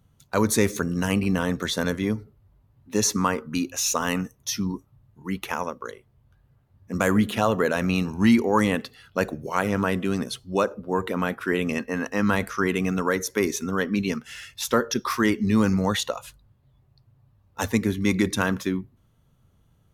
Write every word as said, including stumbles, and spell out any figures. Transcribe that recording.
I would say for ninety-nine percent of you, this might be a sign to recalibrate. And by recalibrate, I mean reorient, like, why am I doing this? What work am I creating? And, and am I creating in the right space, in the right medium? Start to create new and more stuff. I think it would be a good time to